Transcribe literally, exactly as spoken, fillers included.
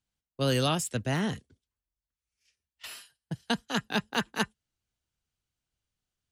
Well, he lost the bet.